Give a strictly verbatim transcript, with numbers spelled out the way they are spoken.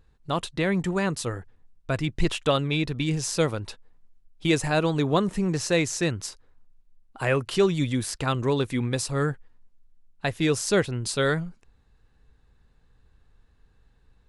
not daring to answer, but he pitched on me to be his servant. He has had only one thing to say since. "I'll kill you, you scoundrel, if you miss her." "I feel certain, sir."